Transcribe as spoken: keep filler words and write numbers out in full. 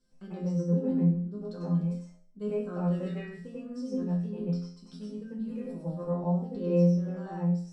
and as the women looked on it, they thought that there were things enough in it to keep them beautiful for all the days of their lives.